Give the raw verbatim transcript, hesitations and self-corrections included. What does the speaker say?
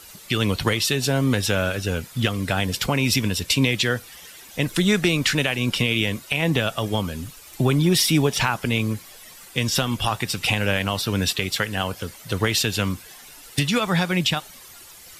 dealing with racism as a as a young guy in his twenties, even as a teenager. And for you being Trinidadian Canadian and a, a woman, when you see what's happening in some pockets of Canada and also in the States right now with the, the racism, did you ever have any challenge?